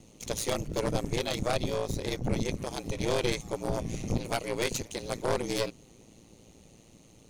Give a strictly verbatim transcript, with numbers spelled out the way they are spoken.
Pero también hay varios eh, proyectos anteriores como el barrio Becher, que es la Corvia,